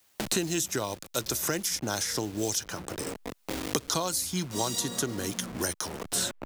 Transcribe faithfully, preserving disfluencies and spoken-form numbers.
in his job at the French National Water Company because he wanted to make records.